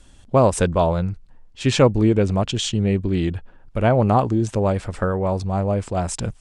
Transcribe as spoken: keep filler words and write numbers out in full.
Well, said Balin, she shall bleed as much as she may bleed, but I will not lose the life of her whiles my life lasteth.